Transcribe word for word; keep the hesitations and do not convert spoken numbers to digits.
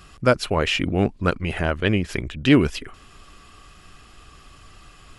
That's why she won't let me have anything to do with you.